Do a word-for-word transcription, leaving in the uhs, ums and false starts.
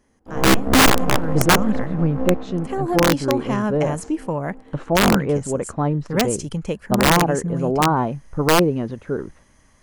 The difference between fiction and forgery is have, this. As before, the former is what it claims to be. The rest he can take from the latter is a lie parading as a truth.